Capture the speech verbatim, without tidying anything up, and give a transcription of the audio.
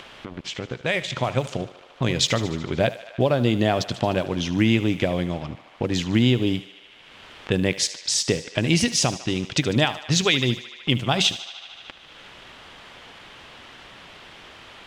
They're actually quite helpful. Oh yeah, struggle a bit with that. What I need now is to find out what is really going on. What is really the next step? And is it something particular? Now, this is where you need information.